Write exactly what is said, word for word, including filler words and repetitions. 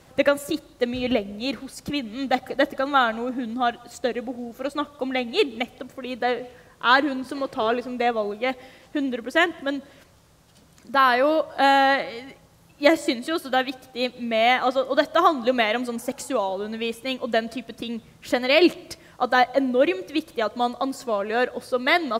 Det kan sitte mye lenger hos kvinnen. Dette kan være noe hun har større behov for å snakke om lenger, nettopp fordi det er hun som må ta liksom, det valget hundre prosent. Men det er jo... Eh, jeg synes jo også det er viktig med... Altså, og dette handler jo mer om sånn seksualundervisning og den type ting generelt. At det er enormt viktig at man ansvarliggjør også menn.